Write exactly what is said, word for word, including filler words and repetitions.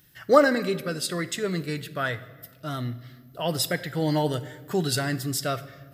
One, I'm engaged by the story. Two, I'm engaged by um, all the spectacle and all the cool designs and stuff.